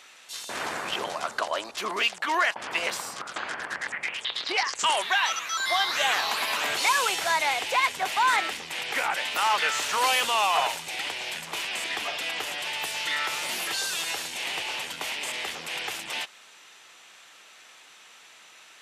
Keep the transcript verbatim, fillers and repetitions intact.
You're going to regret this. Yeah, all right. One down. Now we gotta attack the fun. Got it. I'll destroy them all.